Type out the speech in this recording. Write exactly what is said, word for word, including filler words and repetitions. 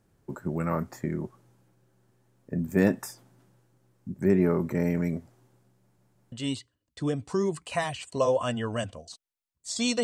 who went on to invent video gaming to improve cash flow on your rentals. See the